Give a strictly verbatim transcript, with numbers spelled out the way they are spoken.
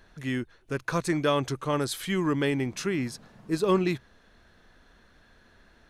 argue that cutting down Turkana's few remaining trees is only